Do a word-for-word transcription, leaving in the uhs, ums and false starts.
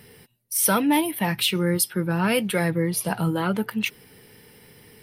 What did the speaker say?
Some manufacturers provide drivers that allow the control.